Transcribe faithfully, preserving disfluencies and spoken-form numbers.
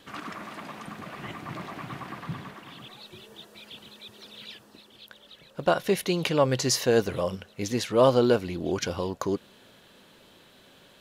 About fifteen kilometres further on is this rather lovely waterhole called